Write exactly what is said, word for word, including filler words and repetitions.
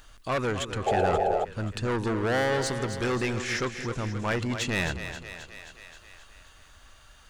Others took it up, until the walls of the building shook with a mighty chant.